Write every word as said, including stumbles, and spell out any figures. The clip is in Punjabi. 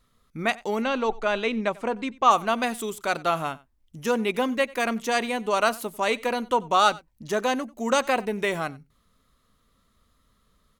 ਮੈਂ ਉਹਨਾਂ ਲੋਕਾਂ ਲਈ ਨਫ਼ਰਤ ਦੀ ਭਾਵਨਾ ਮਹਿਸੂਸ ਕਰਦਾ ਹਾਂ ਜੋ ਨਿਗਮ ਦੇ ਕਰਮਚਾਰੀਆਂ ਦੁਆਰਾ ਸਫ਼ਾਈ ਕਰਨ ਤੋਂ ਬਾਅਦ ਜਗ੍ਹਾ ਨੂੰ ਕੂੜਾ ਕਰ ਦਿੰਦੇ ਹਨ।